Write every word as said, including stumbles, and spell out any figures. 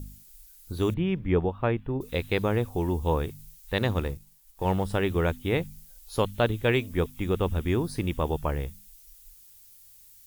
যদি ব্যৱসায়টো একেবাৰে সৰু হয়, তেনেহ'লে কৰ্মচাৰীগৰাকীয়ে স্বত্বাধিকাৰীক ব্যক্তিগতভাৱেও চিনি পাব পাৰে।